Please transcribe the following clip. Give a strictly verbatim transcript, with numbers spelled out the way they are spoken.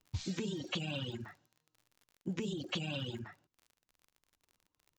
The game. The game.